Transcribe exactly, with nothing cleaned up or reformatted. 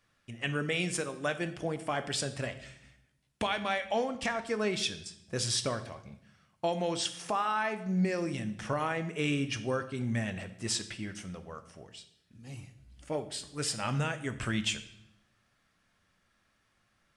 and remains at eleven point five percent today. By my own calculations, this is Star talking, almost five million prime age working men have disappeared from the workforce. Man. Folks, listen, I'm not your preacher.